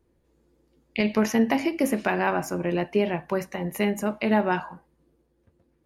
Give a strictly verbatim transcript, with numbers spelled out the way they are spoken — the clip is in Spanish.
El porcentaje que se pagaba sobre la tierra puesta en censo era bajo.